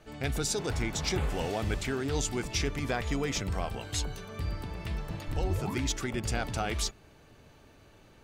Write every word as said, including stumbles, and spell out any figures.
and facilitates chip flow on materials with chip evacuation problems. Both of these treated tap types